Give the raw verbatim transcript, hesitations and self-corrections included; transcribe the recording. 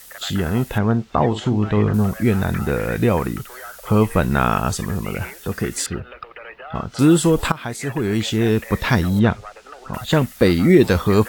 西啊，因为台湾到处都有那种越南的料理，河粉啊什么什么的都可以吃啊，只是说它还是会有一些不太一样啊，像北越的河